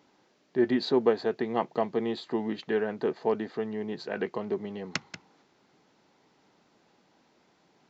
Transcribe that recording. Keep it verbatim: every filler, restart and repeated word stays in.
they did so by setting up companies through which they rented four different units at the condominium